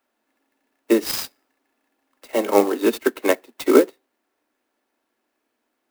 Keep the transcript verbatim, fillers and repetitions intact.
this ten ohm resistor connected to it.